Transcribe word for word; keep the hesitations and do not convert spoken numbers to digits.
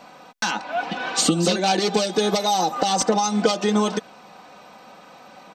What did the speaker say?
सुंदर गाडी पळते बघा, तास क्रमांक तीन वरती